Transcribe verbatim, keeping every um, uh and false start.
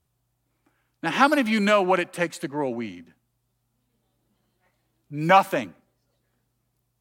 Now, how many of you know what it takes to grow a weed? Nothing.